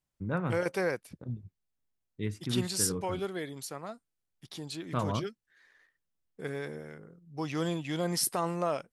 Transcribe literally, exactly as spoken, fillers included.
Değil mi? Evet, evet. Eski İkinci güçlere bakalım. spoiler vereyim sana. İkinci Tamam. ipucu. Ee, bu Yunan- Yunanistan'la